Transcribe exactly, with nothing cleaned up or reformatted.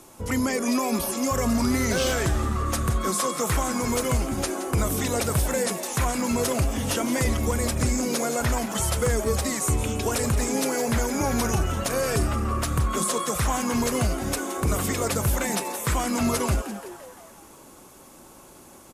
Primeiro nome, Senhora Muniz. Ei, eu sou teu fã número um. Na fila da frente, fã número um. Chamei-lhe quarenta e um, ela não percebeu. Eu disse, quarenta e um é o meu número. Ei, eu sou teu fã número um. Na fila da frente, fã número um.